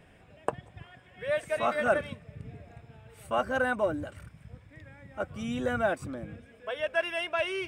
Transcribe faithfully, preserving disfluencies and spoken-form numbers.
फखर फखर है बॉलर, अकील है बैट्समैन। भाई इधर ही नहीं भाई।